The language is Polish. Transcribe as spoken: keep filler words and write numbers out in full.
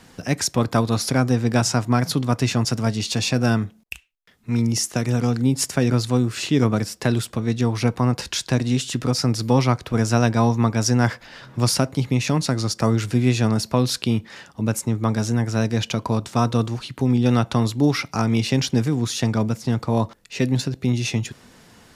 Eksport autostrady wygasa w marcu dwa tysiące dwudziestym siódmym. Minister Rolnictwa i Rozwoju Wsi Robert Telus powiedział, że ponad czterdzieści procent zboża, które zalegało w magazynach, w ostatnich miesiącach zostało już wywiezione z Polski. Obecnie w magazynach zalega jeszcze około dwa do dwóch i pół miliona ton zbóż, a miesięczny wywóz sięga obecnie około siedemset pięćdziesiąt